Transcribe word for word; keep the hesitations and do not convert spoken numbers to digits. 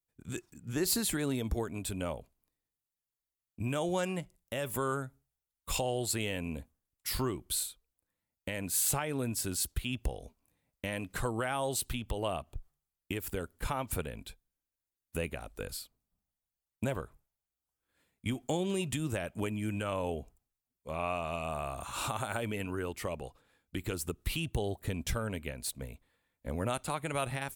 th- this is really important to know. No one ever calls in troops and silences people and corrals people up if they're confident they got this. Never. You only do that when you know, uh, I'm in real trouble because the people can turn against me. And we're not talking about half